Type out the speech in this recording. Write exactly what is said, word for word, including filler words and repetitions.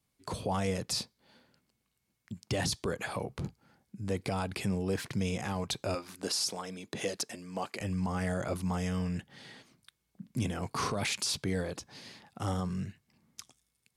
quiet, desperate hope that God can lift me out of the slimy pit and muck and mire of my own, you know, crushed spirit. Um,